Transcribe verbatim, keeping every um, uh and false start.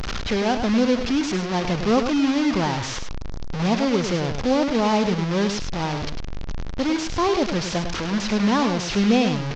Tear up and little pieces like a broken wine glass. Never was there a poor bride in worse plight. But in spite of her sufferings, her malice remained.